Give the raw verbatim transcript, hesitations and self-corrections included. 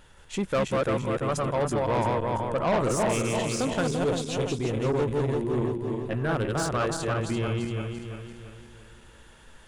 She felt she like felt it must all be wrong, wrong, but all the same, she sometimes wished she could be a noble, noble group, and not a despised human being.